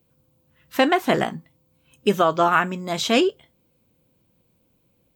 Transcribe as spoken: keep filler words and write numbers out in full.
فمثلا إذا ضاع منا شيء